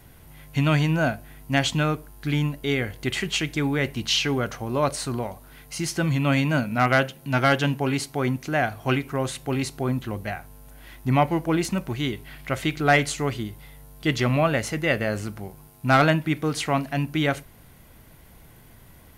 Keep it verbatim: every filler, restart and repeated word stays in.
Hino hina National Clean Air ti thri ke we ti chwa tholo chulo system hino hina Nagarjan Police Point la Holy Cross Police Point lo ba Dimapur Police na puhi traffic lights ro hi ke jamo la se de da zbu Nagaland People's Front N P F